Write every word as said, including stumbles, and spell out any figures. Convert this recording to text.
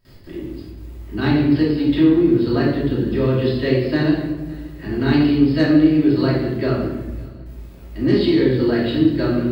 In nineteen sixty-two, he was elected to the Georgia State Senate, and in nineteen seventy, he was elected governor. In this year's elections, Governor